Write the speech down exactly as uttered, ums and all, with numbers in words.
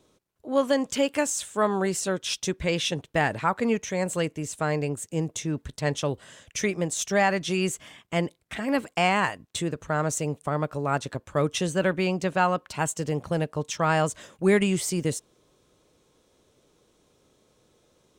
Well, then take us from research to patient bed. How can you translate these findings into potential treatment strategies and kind of add to the promising pharmacologic approaches that are being developed, tested in clinical trials? Where do you see this?